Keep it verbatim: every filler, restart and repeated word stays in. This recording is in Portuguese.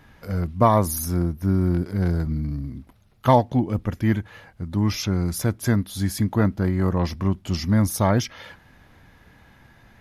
base de um, cálculo a partir dos setecentos e cinquenta euros brutos mensais.